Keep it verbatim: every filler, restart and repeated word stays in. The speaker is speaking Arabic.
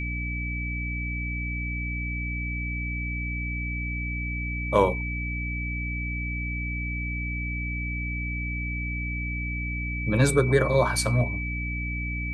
اه. بنسبة كبيرة اه حسموها.